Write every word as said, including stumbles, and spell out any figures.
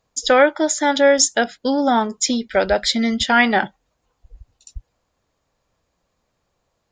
Historical centers of oolong tea production in China.